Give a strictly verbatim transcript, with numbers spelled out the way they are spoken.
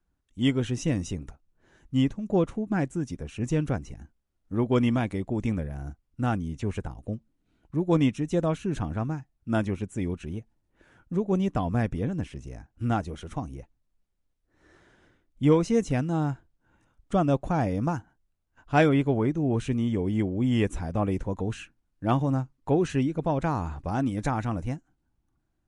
一个是线性的，你通过出卖自己的时间赚钱。如果你卖给固定的人，那你就是打工；如果你直接到市场上卖，那就是自由职业；如果你倒卖别人的时间，那就是创业。有些钱呢，赚得快慢，还有一个维度是你有意无意踩到了一坨狗屎，然后呢，狗屎一个爆炸，把你炸上了天。